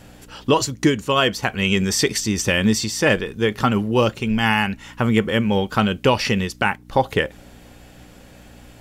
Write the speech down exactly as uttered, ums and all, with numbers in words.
Lots of good vibes happening in the sixties there, and as you said, the kind of working man having a bit more kind of dosh in his back pocket.